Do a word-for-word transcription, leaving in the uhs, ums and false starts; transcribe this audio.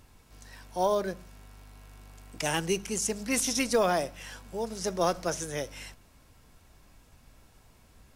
और गांधी की सिंप्लिसिटी जो है वो मुझे बहुत पसंद है।